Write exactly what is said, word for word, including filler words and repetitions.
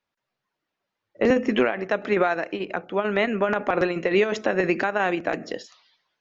És de titularitat privada i, actualment, bona part de l'interior està dedicada a habitatges.